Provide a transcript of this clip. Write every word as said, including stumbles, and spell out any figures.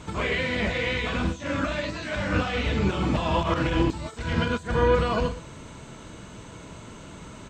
Hey, hey, don't you rise early in the morning. Singing in the summer with a hope.